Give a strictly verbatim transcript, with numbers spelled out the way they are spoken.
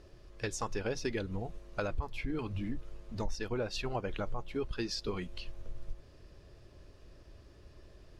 Elle s'intéresse également à la peinture du dans ses relations avec la peinture préhistorique.